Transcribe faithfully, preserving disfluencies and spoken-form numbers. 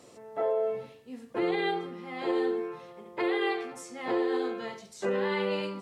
You've been through hell, and I can tell, but you're trying